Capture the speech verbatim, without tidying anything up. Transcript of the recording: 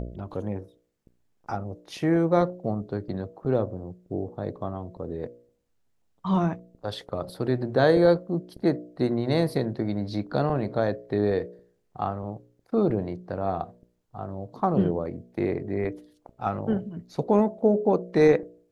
なんかね、あの、中学校の時のクラブの後輩かなんかで、はい。確か、それで大学来てってにねん生の時に実家の方に帰って、あの、プールに行ったら、あの、彼うん。女がいて、で、あの、うん。そこの高校って、